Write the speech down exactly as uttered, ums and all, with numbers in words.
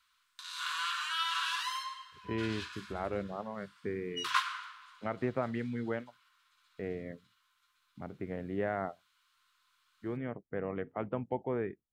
Sí, sí, claro, hermano. Este, un artista también muy bueno, eh, Martín Elías junior, pero le falta un poco de,